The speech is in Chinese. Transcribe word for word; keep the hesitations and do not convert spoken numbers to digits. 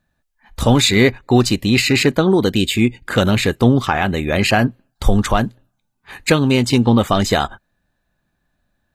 同时估计敌实施登陆的地区可能是东海岸的圆山、通川，正面进攻的方向